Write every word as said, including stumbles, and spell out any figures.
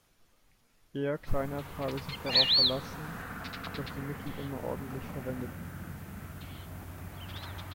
Eher Kleinert habe sich darauf verlassen, dass die Mittel immer ordentlich verwendet werden.